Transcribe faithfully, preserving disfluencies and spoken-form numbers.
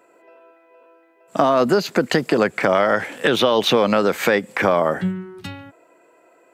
Uh, this particular car is also another fake car.